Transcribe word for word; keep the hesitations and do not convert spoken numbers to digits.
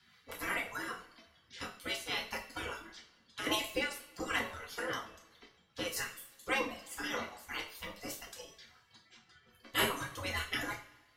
Very well. Appreciate the color. And it feels good and profound. It's a bring me final for its simplicity. I worked with another